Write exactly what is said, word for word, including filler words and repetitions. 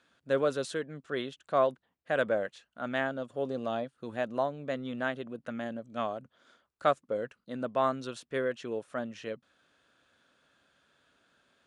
There was a certain priest called Herebert, a man of holy life, who had long been united with the man of God, Cuthbert, in the bonds of spiritual friendship.